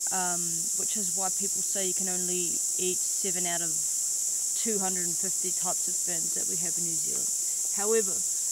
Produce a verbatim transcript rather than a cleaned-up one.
um, which is why people say you can only eat seven out of two hundred fifty types of ferns that we have in New Zealand. However,